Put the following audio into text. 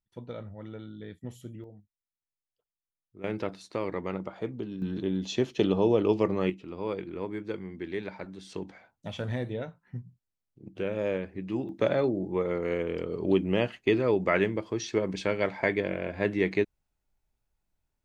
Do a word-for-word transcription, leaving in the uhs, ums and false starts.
تفضل انه ولا اللي في نص اليوم؟ لا انت هتستغرب، انا بحب ال- الشيفت اللي هو الاوفر نايت، اللي هو اللي هو بيبدأ من بالليل لحد الصبح. عشان هادي، ها. ده هدوء بقى و... ودماغ كده، وبعدين بخش بقى بشغل حاجة هادية كده.